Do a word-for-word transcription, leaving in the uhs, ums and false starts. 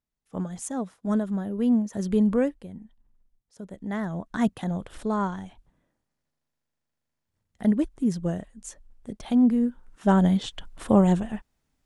For myself, one of my wings has been broken, so that now I cannot fly." And with these words, the Tengu vanished forever.